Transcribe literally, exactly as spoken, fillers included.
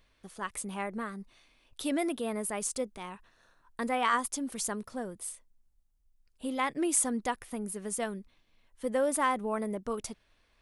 the flaxen-haired man, came in again as I stood there, and I asked him for some clothes. He lent me some duck things of his own, for those I had worn in the boat had